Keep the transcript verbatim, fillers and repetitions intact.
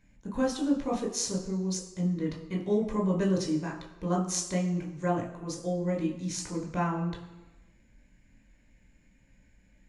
The quest of the prophet's slipper was ended. In all probability that blood-stained relic was already eastward bound.